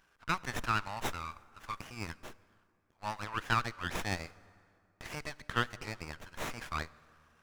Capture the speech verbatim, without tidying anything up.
About this time also, the Phocaeans, while they were founding Marseille, defeated the Carthaginians in a sea fight,